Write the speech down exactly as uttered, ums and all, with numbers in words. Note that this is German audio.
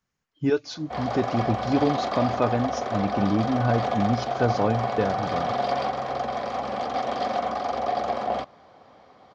Hierzu bietet die Regierungskonferenz eine Gelegenheit, die nicht versäumt werden darf.